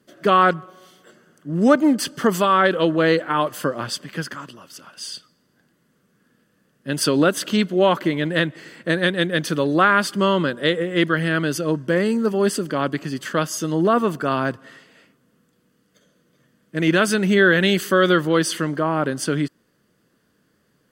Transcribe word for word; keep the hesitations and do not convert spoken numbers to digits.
God wouldn't provide a way out for us because God loves us. And so let's keep walking. And and and and, and to the last moment, A- Abraham is obeying the voice of God because he trusts in the love of God. And he doesn't hear any further voice from God. And so he